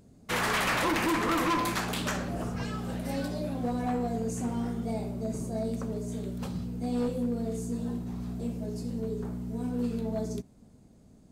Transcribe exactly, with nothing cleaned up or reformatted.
Water was a song that the slaves would sing. They would sing it for two reasons. One reason was to